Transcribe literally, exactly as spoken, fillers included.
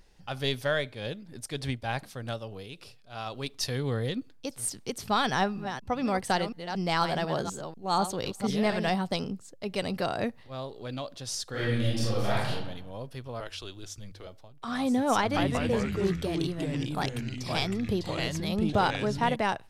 I've been very good. It's good to be back for another week. Uh, week two, we're in. It's it's fun. I'm probably more excited now than I was last week because yeah. you never know how things are going to go. Well, we're not just screaming into a vacuum anymore. People are actually listening to our podcast. I know. It's I didn't think we'd get even like ten people listening, but we've had about